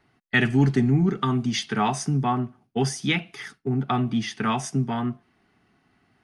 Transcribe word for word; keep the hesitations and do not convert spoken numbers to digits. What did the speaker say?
Er wurde nur an die Straßenbahn Osijek und an die Straßenbahn